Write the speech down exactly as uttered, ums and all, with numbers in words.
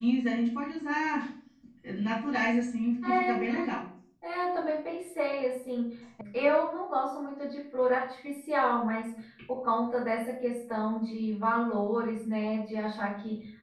a gente pode usar naturais, assim, que fica bem legal. É, eu também pensei assim. Eu não gosto muito de flor artificial, mas por conta dessa questão de valores, né, de achar que